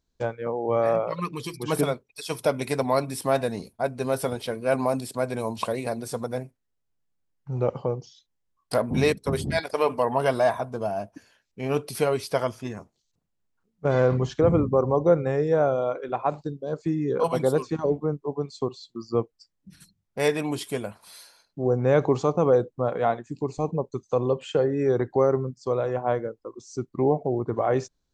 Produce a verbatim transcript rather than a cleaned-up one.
يعني هو يعني انت عمرك ما شفت مثلا، مشكله. انت شفت قبل كده مهندس مدني، حد مثلا شغال مهندس مدني ومش خريج هندسه مدني؟ لا خالص. طب ليه؟ طب اشمعنى طب البرمجه اللي اي حد بقى ينط فيها ويشتغل فيها؟ آه، المشكله في البرمجه ان هي الى حد ما في اوبن مجالات سورس. فيها اوبن اوبن سورس بالظبط. هي دي المشكله. وان هي كورساتها بقت ما يعني في كورسات ما بتتطلبش اي ريكويرمنتس ولا اي حاجه، انت بس تروح وتبقى عايز